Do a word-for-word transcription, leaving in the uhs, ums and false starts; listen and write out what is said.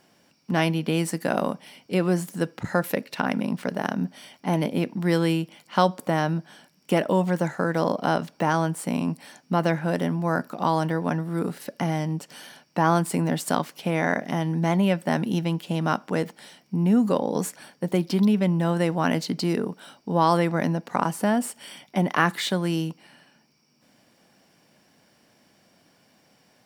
ninety days ago, it was the perfect timing for them. And it really helped them get over the hurdle of balancing motherhood and work all under one roof and balancing their self-care. And many of them even came up with new goals that they didn't even know they wanted to do while they were in the process, and actually